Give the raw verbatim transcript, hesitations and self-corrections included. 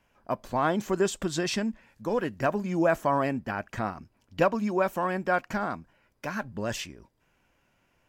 Applying for this position? Go to W F R N dot com. W F R N dot com. God bless you.